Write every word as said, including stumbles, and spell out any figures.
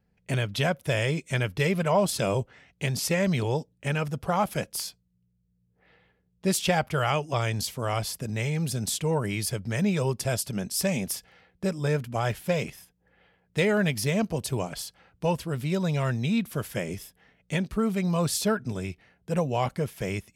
and of Jephthah, and of David also, and Samuel, and of the prophets. This chapter outlines for us the names and stories of many Old Testament saints that lived by faith. They are an example to us, both revealing our need for faith and proving most certainly that a walk of faith